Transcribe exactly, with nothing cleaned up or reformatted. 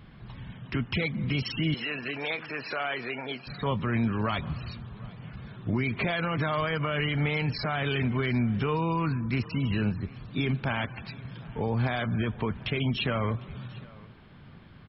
to take decisions in exercising its sovereign rights. We cannot, however, remain silent when those decisions impact or have the potential